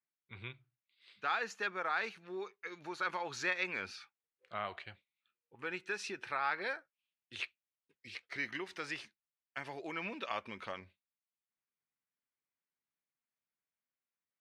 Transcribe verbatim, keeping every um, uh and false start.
Mhm. Da ist der Bereich, wo, wo es einfach auch sehr eng ist. Ah, okay. Und wenn ich das hier trage, ich, ich kriege Luft, dass ich einfach ohne Mund atmen kann.